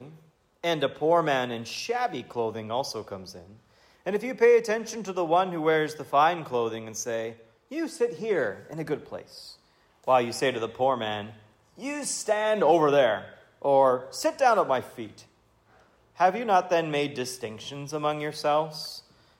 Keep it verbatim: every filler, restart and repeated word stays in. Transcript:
and a poor man in shabby clothing also comes in. And if you pay attention to the one who wears the fine clothing and say, "You sit here in a good place," while you say to the poor man, "You stand over there," or "Sit down at my feet," have you not then made distinctions among yourselves,